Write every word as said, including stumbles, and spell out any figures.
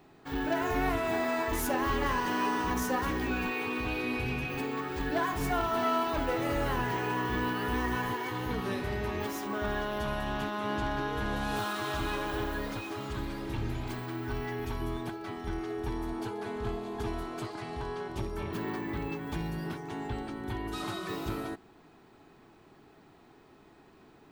Besarás aquí la soledad es más.